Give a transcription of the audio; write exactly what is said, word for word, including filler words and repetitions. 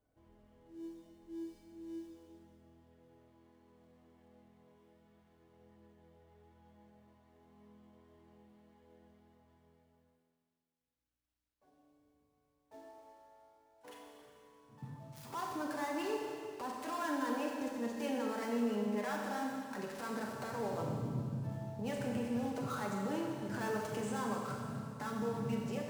Спас на крови построен на месте смертельного ранения императора Александра второго. В нескольких минутах ходьбы Михайловский замок. Там был убит дед